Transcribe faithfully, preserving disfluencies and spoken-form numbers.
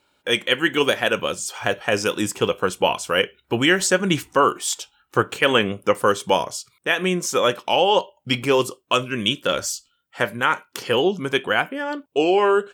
Like, every guild ahead of us ha- has at least killed the first boss, right? But we are seventy-first for killing the first boss. That means that, like, all the guilds underneath us have not killed Mythic Wrathion, or